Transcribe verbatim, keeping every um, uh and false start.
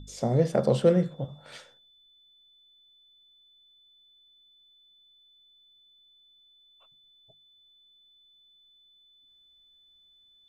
Ça reste attentionné, quoi.